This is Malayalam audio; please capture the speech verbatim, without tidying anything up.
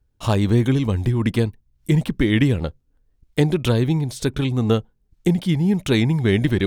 ഹൈവേകളിൽ വണ്ടിയോടിക്കാൻ എനിക്ക് പേടിയാണ്. എന്റെ ഡ്രൈവിംഗ് ഇൻസ്ട്രക്ടറിൽ നിന്ന് എനിക്ക് ഇനിയും ട്രെയിനിംഗ് വേണ്ടിവരും.